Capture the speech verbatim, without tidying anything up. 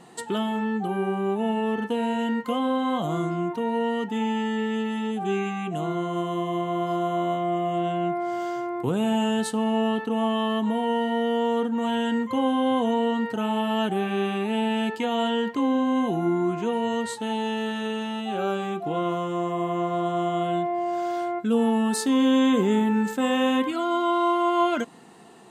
Esplendor de encanto divinal, pues otro amor no encontraré que al tuyo sea igual. Luz inferior